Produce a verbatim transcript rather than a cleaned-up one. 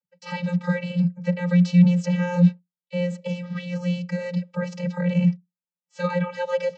The type of party that every two needs to have is a really good birthday party. So I don't have like a